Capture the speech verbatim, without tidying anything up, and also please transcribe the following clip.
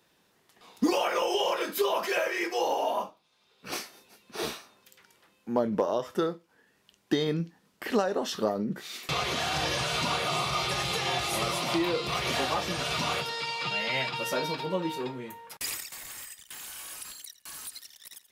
I don't want to talk anymore! Man beachte den Kleiderschrank. Viel überraschend. Nee, was da alles noch drunter liegt irgendwie.